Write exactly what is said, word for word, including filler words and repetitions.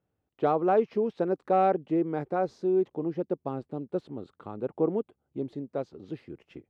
چاولایہ چھُ صنعت کار جے مہتاہَس سۭتۍ کنۄہ شیتھ پانژنمتھس منٛز خانٛدر کوٚرمُت، ییٚمہِ سٕنٛدۍ تس زٕ شُرۍ چھِ۔